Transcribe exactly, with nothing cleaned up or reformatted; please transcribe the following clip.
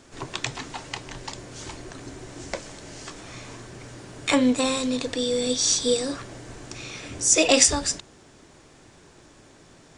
And then it'll be right here. So Xbox